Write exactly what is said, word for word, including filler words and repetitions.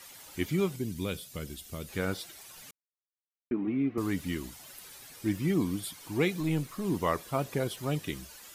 If you have been blessed by this podcast, leave a review. Reviews greatly improve our podcast ranking